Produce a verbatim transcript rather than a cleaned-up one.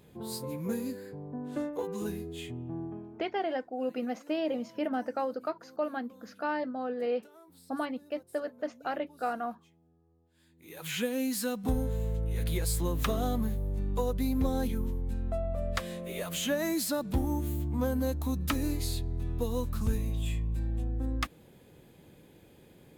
Tederile kuulub investeerimisfirmade kaudu kaks kolmandikku SkyMalli omanikettevõttest Arricano. Я вже й забув, як я словами обіймаю. Я вже й забув, мене кудись поклич.